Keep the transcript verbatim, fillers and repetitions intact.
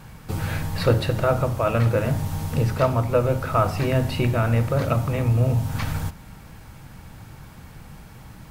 स्वच्छता का पालन करें। इसका मतलब है खांसी या छींक आने पर अपने मुंह